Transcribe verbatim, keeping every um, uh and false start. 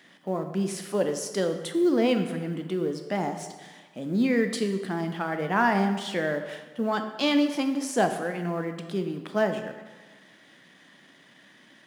Poor beast's foot is still too lame for him to do his best, and you're too kind-hearted, I am sure, to want anything to suffer in order to give you pleasure.